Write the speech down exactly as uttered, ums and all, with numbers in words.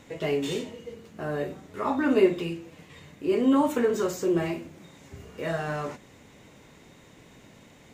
Set అయింది. Problem ఏమిటి? ఎన్నో ఫిల్మ్స్ వస్తున్నాయి,